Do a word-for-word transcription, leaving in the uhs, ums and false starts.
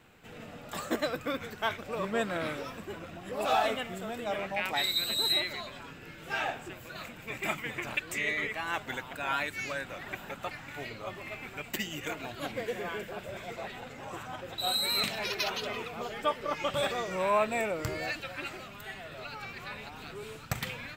Gimana? Gimana karo noplek? Tapi kabel kait wae to, ketepung to. Kepiye ngomong. Ngene lho.